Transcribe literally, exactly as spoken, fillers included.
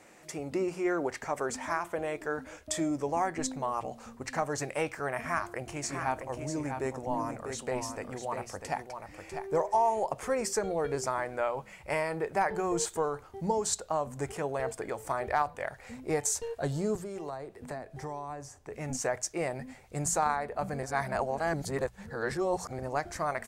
fifteen D here, which covers half an acre, to the largest model, which covers an acre and a half in case you have a really big lawn or space that you want to protect. They're all a pretty similar design though, and that goes for most of the kill lamps that you'll find out there. It's a U V light that draws the insects in inside of an electronic